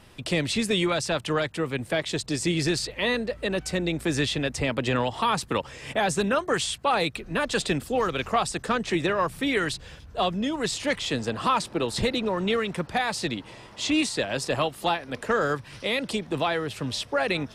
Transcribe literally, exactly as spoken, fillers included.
Kim, she's the U S F Director of Infectious Diseases and an attending physician at Tampa General Hospital. As the numbers spike, not just in Florida, but across the country, there are fears of new restrictions and hospitals hitting or nearing capacity. She says to help flatten the curve and keep the virus from spreading,